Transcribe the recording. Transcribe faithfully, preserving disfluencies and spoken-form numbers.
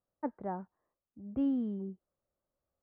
Matra. D.